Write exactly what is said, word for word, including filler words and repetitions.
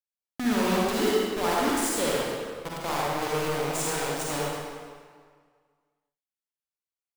Noite pode ser a forma de